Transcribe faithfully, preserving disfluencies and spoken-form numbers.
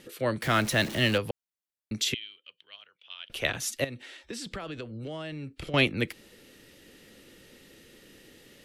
form content and it evolved into a broader podcast. And this is probably the one point in the